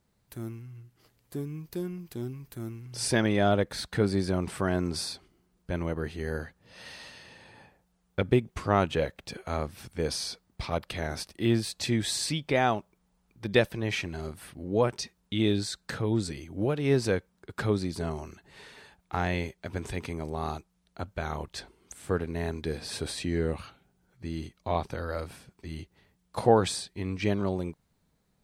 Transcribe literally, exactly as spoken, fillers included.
Dun, dun, dun, dun, dun. Semiotics, Cozy Zone friends, Ben Weber here. A big project of this podcast is to seek out the definition of what is cozy. What is a, a cozy zone? I have been thinking a lot about Ferdinand de Saussure, the author of the course in general